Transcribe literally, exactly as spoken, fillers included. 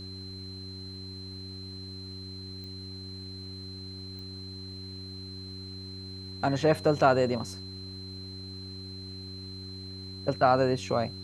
انا شايف تالتة اعدادي مثلا، تالتة اعدادي شوية.